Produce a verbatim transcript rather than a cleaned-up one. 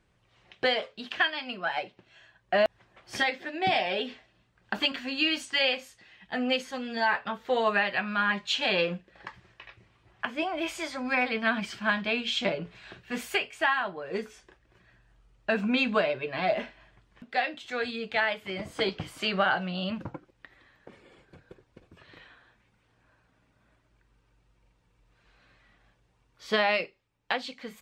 but you can anyway. Uh, so for me, I think if I use this and this on like my forehead and my chin, I think this is a really nice foundation. For six hours of me wearing it, I'm going to draw you guys in so you can see what I mean. So, as you can